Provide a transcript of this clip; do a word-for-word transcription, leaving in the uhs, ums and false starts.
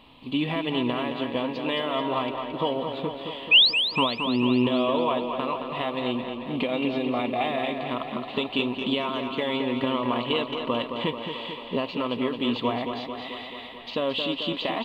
Do you have any knives or guns in there? I'm like, well, I'm like, no, I, I don't have any guns in my bag. I'm thinking, yeah, I'm carrying a gun on my hip, but that's none of your beeswax. So she keeps asking